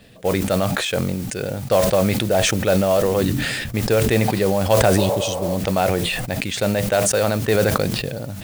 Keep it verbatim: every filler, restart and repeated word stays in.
borítanak, sem mint tartalmi tudásunk lenne arról, hogy mi történik. Ugye hatházi Miklós is mondta már, hogy neki is lenne egy tárcája, ha nem tévedek, hogy